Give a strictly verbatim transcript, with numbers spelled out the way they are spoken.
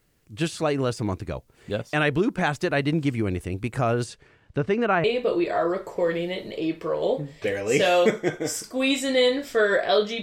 just slightly less than a month ago. Yes. And I blew past it. I didn't give you anything because the thing that I... But we are recording it in April. Barely. So squeezing in for L G